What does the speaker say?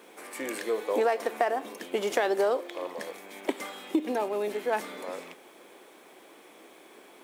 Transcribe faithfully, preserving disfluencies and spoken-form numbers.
Choose goat. You like the feta? Did you try the goat? I'm not. You're not willing to try? I'm not.